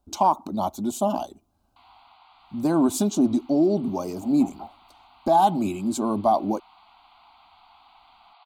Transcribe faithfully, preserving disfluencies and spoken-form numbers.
talk but not to decide. They're essentially the old way of meeting. Bad meetings are about what